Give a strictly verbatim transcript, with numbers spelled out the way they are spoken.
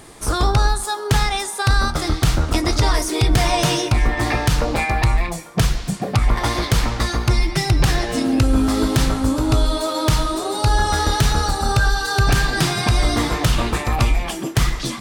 So I want somebody something in the choice we made. I'm thinking about the moon.